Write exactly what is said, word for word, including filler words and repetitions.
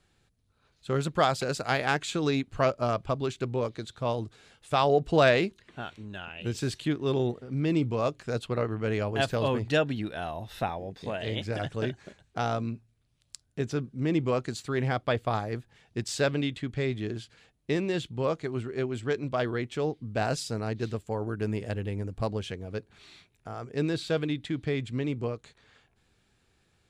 So there's a process. I actually pro- uh, published a book. It's called Foul Play. Uh, nice. It's this cute little mini book. That's what everybody always tells me. F O W L, Foul Play. Exactly. um, it's a mini book. It's three and a half by five. It's seventy-two pages. In this book, it was it was written by Rachel Bess, and I did the foreword and the editing and the publishing of it. Um, in this seventy-two page mini book,